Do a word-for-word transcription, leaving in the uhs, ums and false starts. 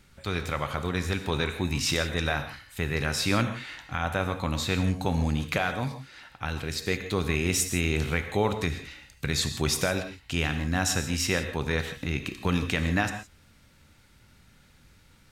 de Trabajadores del Poder Judicial de la Federación ha dado a conocer un comunicado al respecto de este recorte presupuestal que amenaza, dice, al poder, eh, que, con el que amenaza